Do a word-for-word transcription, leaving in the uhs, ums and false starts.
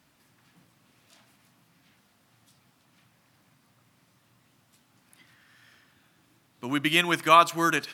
But we begin with God's word at